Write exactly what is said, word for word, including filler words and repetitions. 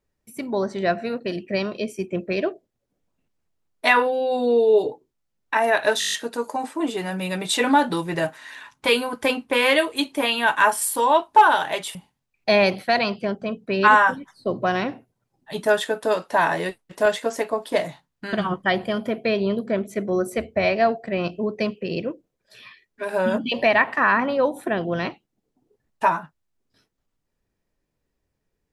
Esse bolo, você já viu aquele creme, esse tempero? É o. Ai, eu acho que eu tô confundindo, amiga. Me tira uma dúvida. Tem o tempero e tem a, a sopa. É dif- É diferente, tem o tempero e Ah, tem a sopa, né? então acho que eu tô. Tá, eu- então acho que eu sei qual que é. Hum, Pronto, aí tem o temperinho do creme de cebola. Você pega o creme, o tempero e aham, tempera a carne ou o frango, né? tá.